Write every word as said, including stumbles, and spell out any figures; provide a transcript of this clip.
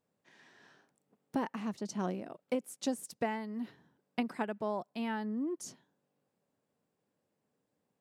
But I have to tell you, it's just been incredible. And